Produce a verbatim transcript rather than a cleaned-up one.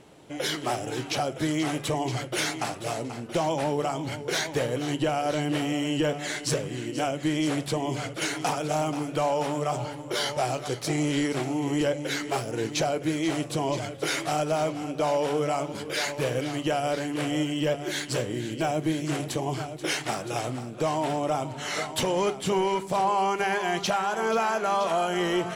مرکبیتون علم دارم دلگرمی زینبیتون علم دارم وقتی روی مرکبیتون علم دارم دلگرمی زینبیتون علم دارم تو طوفان کربلایی